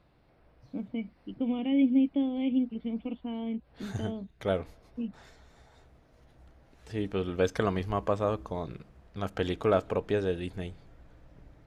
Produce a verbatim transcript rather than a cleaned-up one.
no sé. Y como ahora Disney todo es inclusión forzada en, en todo. Claro. Sí. Sí, pues ves que lo mismo ha pasado con las películas propias de Disney.